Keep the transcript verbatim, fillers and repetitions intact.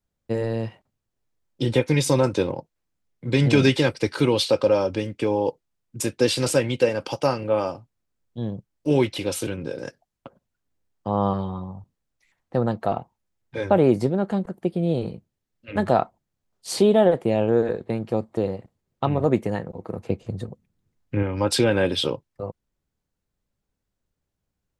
えいや、逆にそう、なんていうの、勉ー、うん、強できなくて苦労したから勉強絶対しなさいみたいなパターンがうん。多い気がするんだよね。ああ。でもなんか、やっぱうん。り自分の感覚的に、うん。なんか、強いられてやる勉強って、あんまうん。伸びてないの、僕の経験上。うん、間違いないでしょそう